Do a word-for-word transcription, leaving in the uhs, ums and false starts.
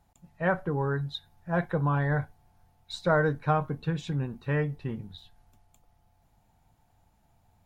Afterwards, Ackermeyer started competition in tag teams.